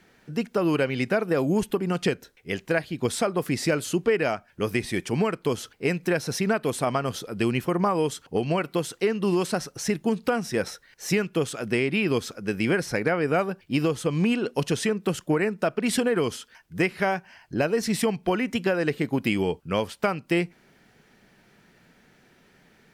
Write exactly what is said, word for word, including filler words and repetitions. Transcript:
Dictadura militar de Augusto Pinochet. El trágico saldo oficial supera los dieciocho muertos entre asesinatos a manos de uniformados o muertos en dudosas circunstancias, cientos de heridos de diversa gravedad y dos mil ochocientos cuarenta prisioneros, deja la decisión política del Ejecutivo. No obstante,